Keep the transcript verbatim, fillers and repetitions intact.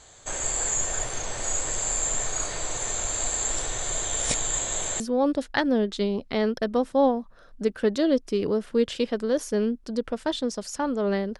His want of energy, and above all, the credulity with which he had listened to the professions of Sunderland,